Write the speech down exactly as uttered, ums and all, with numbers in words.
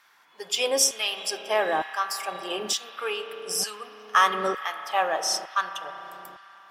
The genus name "Zoothera" comes from the ancient Greek "zoon", animal, and "theras", hunter.